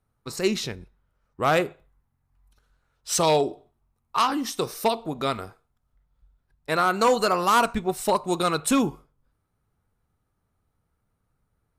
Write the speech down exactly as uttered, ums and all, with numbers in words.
conversation, right? So I used to fuck with Gunna. And I know that a lot of people fuck with Gunna too.